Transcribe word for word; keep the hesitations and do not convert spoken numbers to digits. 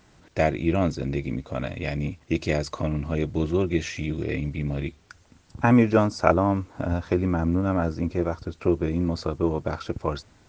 در ایران زندگی میکنه، یعنی یکی از کانونهای بزرگ شیوع این بیماری. امیر جان سلام، خیلی ممنونم از اینکه وقتت رو به این مسابقه و بخش فارسی